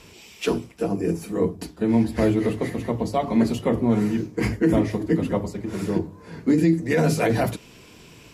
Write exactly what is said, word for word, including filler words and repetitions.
choke down their throat. Kai mums, pavyzdžiui, kažkas kažką pasako, mes iškart norim jį peršokti, kažką pasakyti atgal. We think, yes, I have to